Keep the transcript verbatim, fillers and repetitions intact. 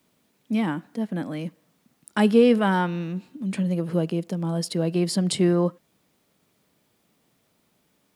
Yeah, definitely. I gave, um, I'm trying to think of who I gave the Tamales to. I gave some to